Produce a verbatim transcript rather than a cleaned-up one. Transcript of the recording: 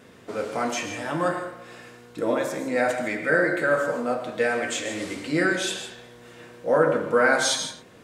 With a punch and hammer, the only thing you have to be very careful not to damage any of the gears or the brass